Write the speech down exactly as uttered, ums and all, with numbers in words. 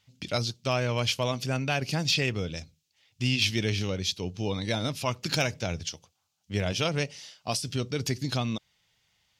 birazcık daha yavaş falan filan derken şey böyle değiş virajı var işte o bu ona gelmeden farklı karakterde çok viraj var ve aslında pilotları teknik anlamda